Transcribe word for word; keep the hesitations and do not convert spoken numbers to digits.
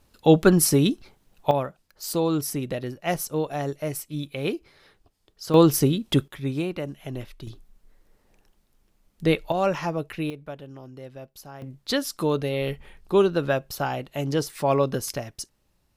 OpenSea or SolSea, that is S O L S E A, SolSea, to create an N F T. They all have a create button on their website. Just go there, go to the website and just follow the steps.